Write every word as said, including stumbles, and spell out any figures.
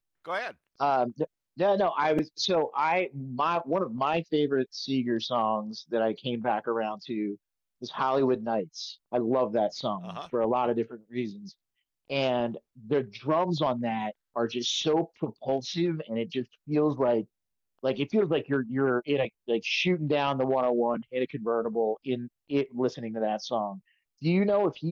Go ahead. Um, no, no, I was so I my one of my favorite Seeger songs that I came back around to was Hollywood Nights. I love that song Uh-huh. for a lot of different reasons. And the drums on that are just so propulsive and it just feels like like it feels like you're you're in a like shooting down the one oh one in a convertible in it listening to that song. Do you know if he